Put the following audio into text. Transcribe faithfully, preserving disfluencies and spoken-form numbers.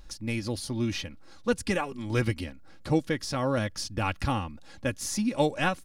nasal solution. Let's get out and live again. Cofix R X dot com. That's C O F